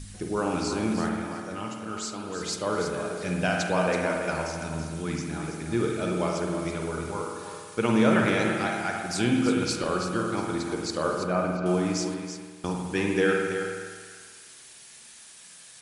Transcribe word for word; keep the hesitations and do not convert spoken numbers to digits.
We're on a Zoom right now. An entrepreneur somewhere started that, and that's why they have thousands of employees now that can do it. Otherwise, there would be nowhere to work. But on the other hand, I, I, Zoom couldn't have started, your companies couldn't start without employees you know, being there